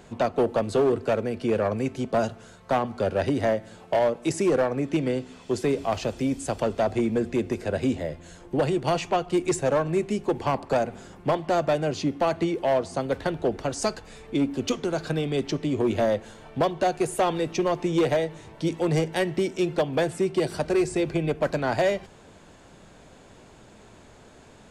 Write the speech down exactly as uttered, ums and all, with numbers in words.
जनता को कमजोर करने की रणनीति पर काम कर रही है और इसी रणनीति में उसे आशातीत सफलता भी मिलती दिख रही है। वहीं भाजपा की इस रणनीति को भांपकर ममता बनर्जी पार्टी और संगठन को भरसक एकजुट रखने में जुटी हुई है। ममता के सामने चुनौती यह है कि उन्हें एंटी इनकम्बेंसी के खतरे से भी निपटना है।